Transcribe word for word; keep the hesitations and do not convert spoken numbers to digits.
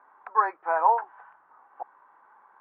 brake pedal.